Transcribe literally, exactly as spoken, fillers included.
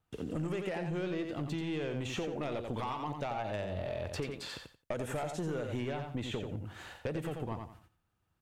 Og nu vil jeg gerne høre lidt om de missioner eller programmer, der er tænkt. Og det første hedder H E R A-missionen. Hvad er det for et program?